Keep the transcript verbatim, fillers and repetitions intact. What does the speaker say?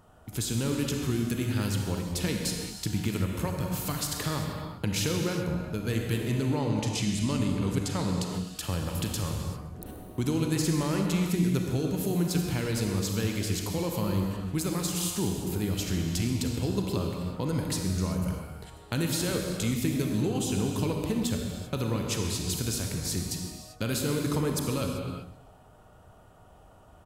For Tsunoda to prove that he has what it takes to be given a proper fast car and show Red Bull that they've been in the wrong to choose money over talent time after time. With all of this in mind, do you think that the poor performance of Perez in Las Vegas' qualifying was the last straw for the Austrian team to pull the plug on the Mexican driver? And if so, do you think that Lawson or Colapinto are the right choices for the second seat? Let us know in the comments below.